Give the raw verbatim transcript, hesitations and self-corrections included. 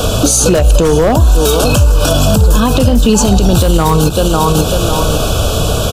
left over. I have taken three centimeter long, long, long.